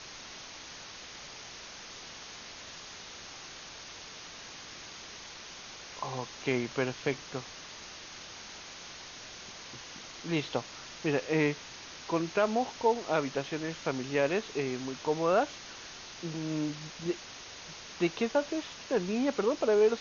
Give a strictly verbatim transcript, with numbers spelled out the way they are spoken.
Ok, perfecto. Listo. Mira, eh, contamos con habitaciones familiares eh, muy cómodas. Mm, ¿De, de qué edad es la niña? Perdón, para ver